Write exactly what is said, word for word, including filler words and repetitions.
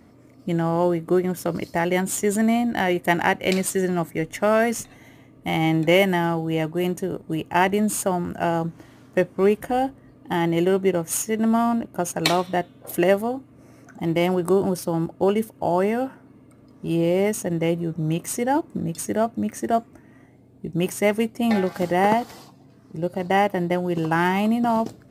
You know, we're going with some Italian seasoning. Uh, you can add any seasoning of your choice. And then uh, we are going to we adding some um, paprika and a little bit of cinnamon because I love that flavor. And then we go with some olive oil. Yes, and then you mix it up, mix it up, mix it up. You mix everything. Look at that. Look at that, and then we line it up.